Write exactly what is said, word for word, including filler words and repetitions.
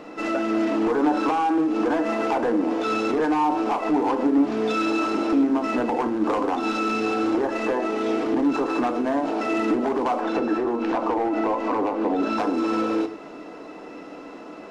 Budeme s vámi dnes a denně, jedenáct a půl hodiny, tím nebo oním program. Věřte, není to snadné vybudovat v exilu takovouto rozhlasovou stanici.